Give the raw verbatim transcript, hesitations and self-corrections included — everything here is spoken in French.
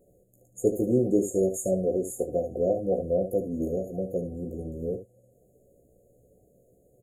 Cette ligne de fer sans Maurice sur Barbert, Mormont, Pavillon, Montagny, Brunier,